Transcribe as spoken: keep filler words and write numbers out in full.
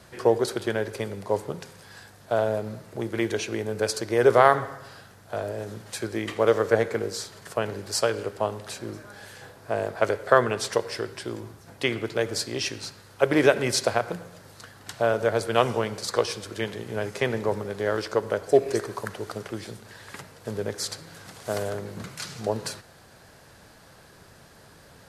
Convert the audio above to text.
progress with the United Kingdom government. Um, we believe there should be an investigative arm um, to the whatever vehicle is finally decided upon to uh, have a permanent structure to deal with legacy issues. I believe that needs to happen. Uh, there has been ongoing discussions between the United Kingdom government and the Irish government. I hope they could come to a conclusion in the next um, month.